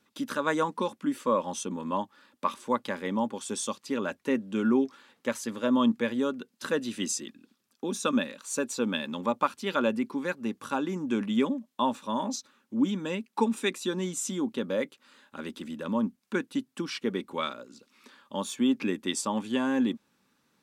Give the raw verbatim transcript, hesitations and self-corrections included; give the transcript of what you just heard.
qui travaille encore plus fort en ce moment, parfois carrément pour se sortir la tête de l'eau, car c'est vraiment une période très difficile. Au sommaire, cette semaine, on va partir à la découverte des pralines de Lyon, en France, oui, mais confectionnées ici au Québec, avec évidemment une petite touche québécoise. Ensuite, l'été s'en vient, les